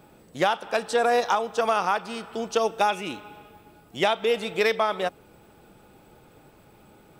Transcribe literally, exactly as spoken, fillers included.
या तो कल्चर है आऊं चवा हाजी तू चो काजी या बे जी गिरेबान में